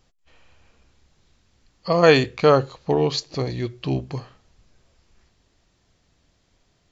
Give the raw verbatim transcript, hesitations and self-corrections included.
ай как просто ютуб